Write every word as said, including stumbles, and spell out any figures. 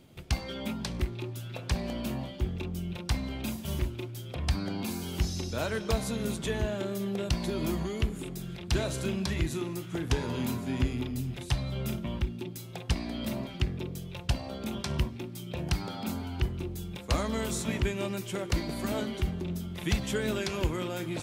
Battered buses jammed up to the roof, dust and diesel the prevailing themes. Farmers sleeping on the truck in front, feet trailing over like he's